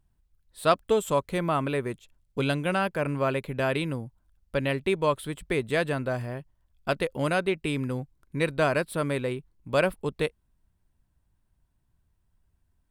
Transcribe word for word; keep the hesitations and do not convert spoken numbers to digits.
ਸਭ ਤੋਂ ਸੌਖੇ ਮਾਮਲੇ ਵਿੱਚ, ਉਲੰਘਣਾ ਕਰਨ ਵਾਲੇ ਖਿਡਾਰੀ ਨੂੰ ਪੈਨਲਟੀ ਬਾਕਸ ਵਿੱਚ ਭੇਜਿਆ ਜਾਂਦਾ ਹੈ ਅਤੇ ਉਹਨਾਂ ਦੀ ਟੀਮ ਨੂੰ ਨਿਰਧਾਰਤ ਸਮੇਂ ਲਈ ਬਰਫ ਉੱਤੇ